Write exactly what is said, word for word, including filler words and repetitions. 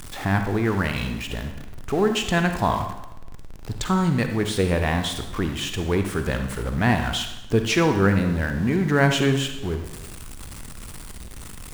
happily arranged, and towards ten o'clock, the time at which they had asked the priest to wait for them for the Mass, the children in their new dresses, with